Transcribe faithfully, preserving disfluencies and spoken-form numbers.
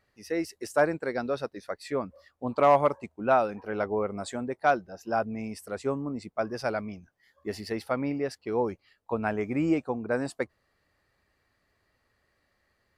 dieciséis, estar entregando a satisfacción un trabajo articulado entre la Gobernación de Caldas, la Administración Municipal de Salamina, dieciséis familias que hoy, con alegría y con gran expectativa,